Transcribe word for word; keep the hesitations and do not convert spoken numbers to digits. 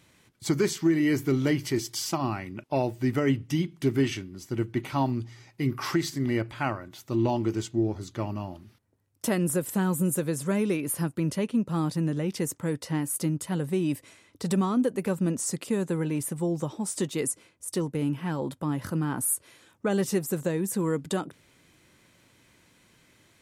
So this really is the latest sign of the very deep divisions that have become increasingly apparent the longer this war has gone on. Tens of thousands of Israelis have been taking part in the latest protest in Tel Aviv to demand that the government secure the release of all the hostages still being held by Hamas. Relatives of those who were abducted